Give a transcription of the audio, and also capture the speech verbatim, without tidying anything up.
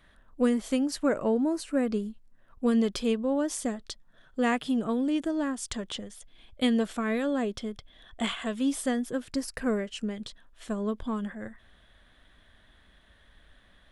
When things were almost ready, when the table was set, lacking only the last touches, and the fire lighted, a heavy sense of discouragement fell upon her.